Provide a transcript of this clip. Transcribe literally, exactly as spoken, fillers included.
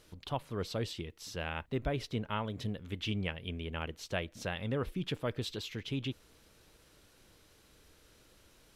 Toffler Associates. Uh, they're based in Arlington, Virginia in the United States, uh, and they're a future-focused strategic